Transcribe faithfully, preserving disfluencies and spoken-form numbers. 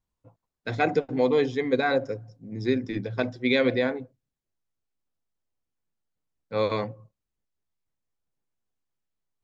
دخلت في موضوع الجيم ده؟ أنت نزلت دخلت فيه جامد يعني؟ اه.